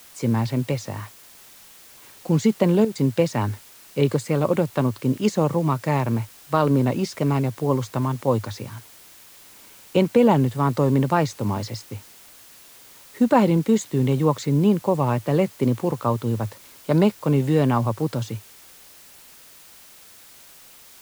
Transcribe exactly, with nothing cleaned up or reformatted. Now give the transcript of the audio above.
etsimään sen pesää. Kun sitten löysin pesän, eikö siellä odottanutkin iso ruma käärme, valmiina iskemään ja puolustamaan poikasiaan. En pelännyt, vaan toimin vaistomaisesti. Hypähdin pystyyn ja juoksin niin kovaa, että lettini purkautuivat ja mekkoni vyönauha putosi.